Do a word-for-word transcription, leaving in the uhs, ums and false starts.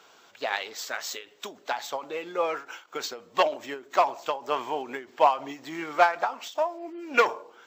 Bien, et ça c'est tout à son éloge que ce bon vieux canton de Vaud n'ait pas mis du vin dans son eau.